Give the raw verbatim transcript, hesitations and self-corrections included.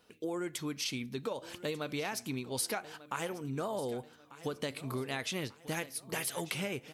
in order to achieve the goal. Now you might be asking me, well, Scott, I don't know what that congruent action is. That's that's okay.